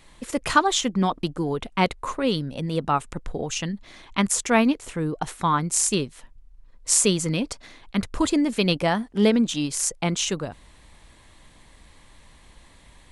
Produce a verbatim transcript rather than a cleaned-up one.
If the colour should not be good, add cream in the above proportion and strain it through a fine sieve. Season it and put in the vinegar, lemon juice and sugar.